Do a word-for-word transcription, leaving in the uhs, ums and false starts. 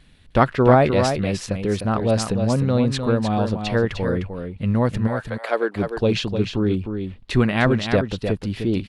Doctor Wright estimates that there is not less than one million square miles of territory in North America covered with glacial debris to an average depth of fifty feet.